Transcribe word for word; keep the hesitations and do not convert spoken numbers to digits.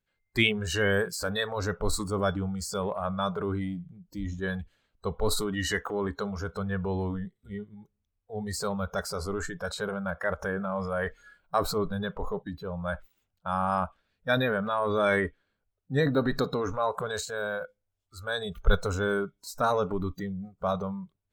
tým, že sa nemôže posudzovať úmysel a na druhý týždeň to posúdi, že kvôli tomu, že to nebolo úmyselné, tak sa zruší tá červená karta, je naozaj absolútne nepochopiteľné. A ja neviem, naozaj niekto by toto už mal konečne zmeniť, pretože stále budú tým pádom